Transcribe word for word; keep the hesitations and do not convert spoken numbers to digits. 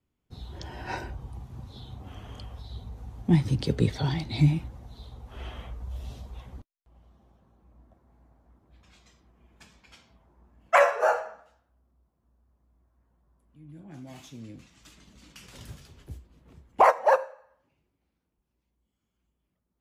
I think you'll be fine, hey? You know I'm watching you.